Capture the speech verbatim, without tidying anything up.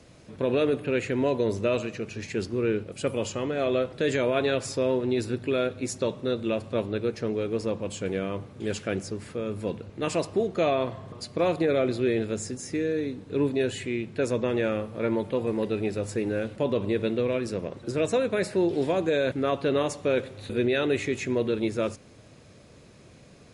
Problemy, które się mogą zdarzyć, oczywiście z góry przepraszamy, ale te działania są niezwykle istotne dla sprawnego, ciągłego zaopatrzenia mieszkańców w wodę. Nasza spółka sprawnie realizuje inwestycje, również i te zadania remontowe, modernizacyjne podobnie będą realizowane. Zwracamy Państwu uwagę na ten aspekt wymiany sieci, modernizacji.